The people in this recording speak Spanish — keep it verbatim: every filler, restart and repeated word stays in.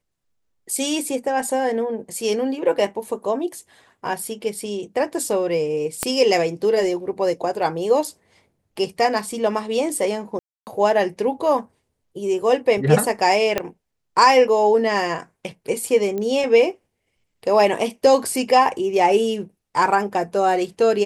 Sí, sí, está basado en un, sí, en un libro que después fue cómics, así que sí, trata sobre, sigue la aventura de un grupo de cuatro amigos que están así lo más bien, se habían juntado a jugar al truco y de golpe empieza ¿Ya? a caer algo, una especie de nieve, que bueno, es tóxica y de ahí arranca toda la historia.